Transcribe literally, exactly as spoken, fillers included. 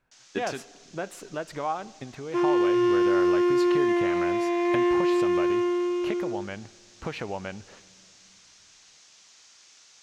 Yes, a, let's let's go out into a hallway where there are likely security cameras and push somebody, kick a woman, push a woman,